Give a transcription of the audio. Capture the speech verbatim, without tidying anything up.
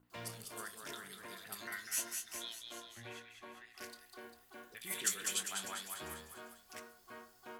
The future version of my wife.